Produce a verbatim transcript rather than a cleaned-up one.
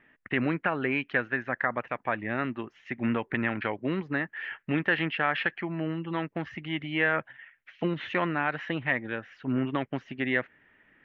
Tem muita lei que às vezes acaba atrapalhando, segundo a opinião de alguns, né? Muita gente acha que o mundo não conseguiria funcionar sem regras. O mundo não conseguiria